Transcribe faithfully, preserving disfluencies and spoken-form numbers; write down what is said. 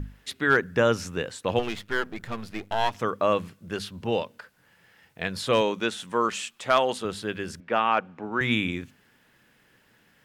Spirit does this. The Holy Spirit becomes the author of this book. And so this verse tells us it is God-breathed.